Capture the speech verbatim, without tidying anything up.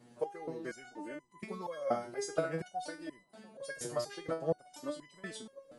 qual que é o desejo do governo, porque quando a, a estratégia a gente consegue, consegue essa informação chegar na ponta, nosso objetivo é isso.